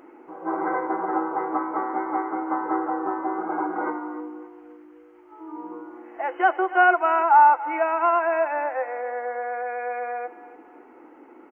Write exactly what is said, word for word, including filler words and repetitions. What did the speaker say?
Ella su calva hacia él.